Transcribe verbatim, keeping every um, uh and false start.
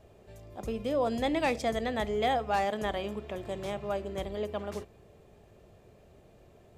അപ്പോൾ ഇത് ഒന്നെന്നെ കഴിച്ചാൽ തന്നെ നല്ല വയറ് നിറയും കുട്ടികൾക്ക് തന്നെ. അപ്പോൾ വൈകുന്നേരങ്ങളിലൊക്കെ നമ്മൾ